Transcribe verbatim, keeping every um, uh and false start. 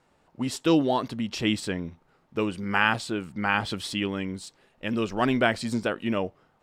we still want to be chasing those massive, massive ceilings and those running back seasons that, you know,